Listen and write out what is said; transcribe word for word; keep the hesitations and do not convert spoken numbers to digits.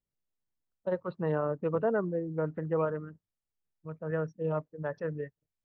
अरे कुछ नहीं यार, तुझे पता है ना मेरी गर्लफ्रेंड के बारे में। बहुत सारे उससे यहाँ पे मैचेस देखे।